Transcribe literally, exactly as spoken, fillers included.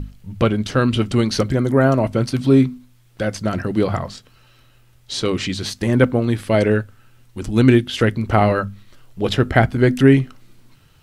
But in terms of doing something on the ground offensively, that's not in her wheelhouse. So she's a stand-up only fighter with limited striking power. What's her path to victory?